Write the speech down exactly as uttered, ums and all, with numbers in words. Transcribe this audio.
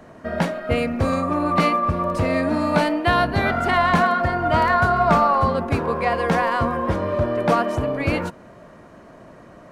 They moved it to another town, and now all the people gather round to watch the bridge.